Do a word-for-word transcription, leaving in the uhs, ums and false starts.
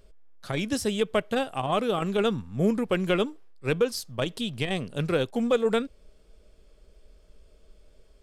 கைது செய்யப்பட்ட ஆறு ஆண்களும் மூன்று பெண்களும் ரெபல்ஸ் பைக்கி கேங் என்ற கும்பலுடன்